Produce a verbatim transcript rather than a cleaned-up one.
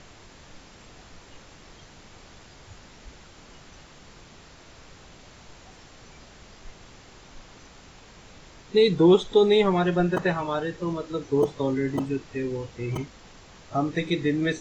नहीं दोस्त तो नहीं हमारे बनते थे, हमारे तो मतलब दोस्त ऑलरेडी जो थे वो थे ही, हम थे कि दिन में